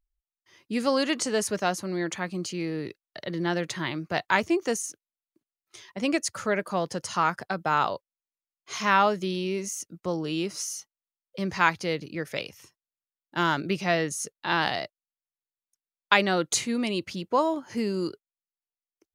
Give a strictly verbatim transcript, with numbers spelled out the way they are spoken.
You've alluded to this with us when we were talking to you at another time, but I think this, I think it's critical to talk about how these beliefs impacted your faith. Um, because uh, I know too many people who